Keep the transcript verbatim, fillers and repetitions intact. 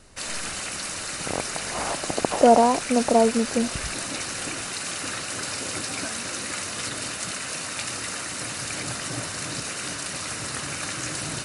Пора на праздники.